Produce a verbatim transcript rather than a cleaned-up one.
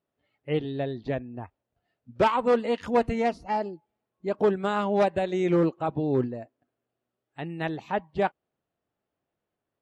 إلا الجنة. بعض الإخوة يسأل يقول ما هو دليل القبول؟ أن الحج